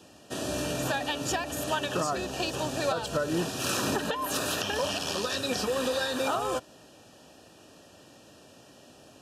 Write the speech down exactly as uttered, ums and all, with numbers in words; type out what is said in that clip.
So, and Jack's one of right. two people who That's are... That's value. Oh, the landing, it's all in the landing. Oh.